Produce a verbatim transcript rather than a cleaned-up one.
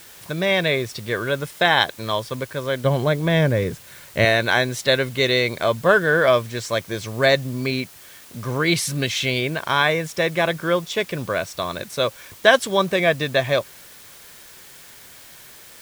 the mayonnaise to get rid of the fat, and also because I don't like mayonnaise. And I, instead of getting a burger of just like this red meat grease machine, I instead got a grilled chicken breast on it. So that's one thing I did to help.